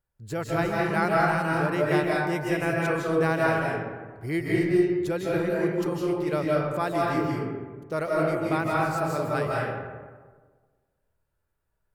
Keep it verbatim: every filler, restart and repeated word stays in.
जठाई राँधराँध गरेका एकजना चौकीदारलाई भिडले जलिरहेको चौकीतिर फालिदियो, तर उनी बाँच्न सफल भए।